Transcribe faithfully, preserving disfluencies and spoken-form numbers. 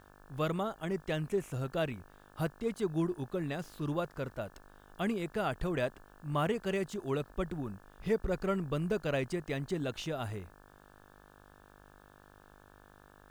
वर्मा आणि त्यांचे सहकारी हत्येचे गूढ उकलण्यास सुरुवात करतात आणि एका आठवड्यात मारेकऱ्याची ओळख पटवून हे प्रकरण बंद करायचे त्यांचे लक्ष्य आहे.